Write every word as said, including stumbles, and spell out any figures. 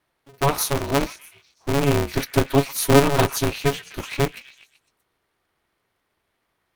Бага сургууль хүний эмнэлэгтэй тул суурин газрын ихэр төрхийг